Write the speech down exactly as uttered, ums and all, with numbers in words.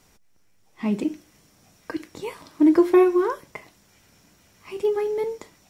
Heidi? Good girl. Wanna go for a walk? Heidi, mein Mind?